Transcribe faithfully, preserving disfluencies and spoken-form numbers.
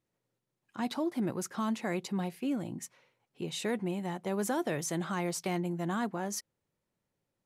I told him it was contrary to my feelings. He assured me that there was others in higher standing than I was